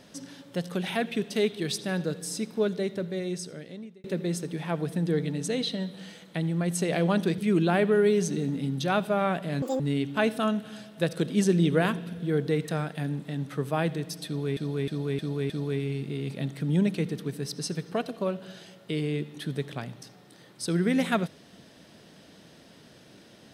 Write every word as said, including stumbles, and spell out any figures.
that could help you take your standard S Q L database or any database that you have within the organization, and you might say, I want to view libraries in, in Java and in Python that could easily wrap your data and, and provide it to a, to a, to a, to a, to a, a and communicate it with a specific protocol uh, to the client. So we really have a